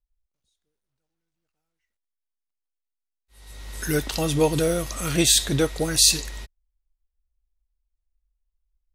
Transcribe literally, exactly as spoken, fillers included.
Le transbordeur risque de coincer.